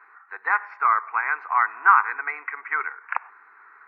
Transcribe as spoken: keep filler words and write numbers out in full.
The Death Star plans are not in the main computer.